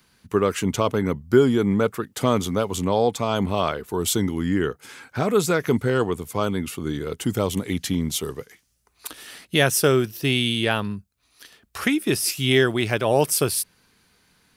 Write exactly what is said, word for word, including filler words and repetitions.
production topping a billion metric tons, and that was an all-time high for a single year. How does that compare with the findings for the uh, two thousand eighteen survey? Yeah, so the um, previous year we had also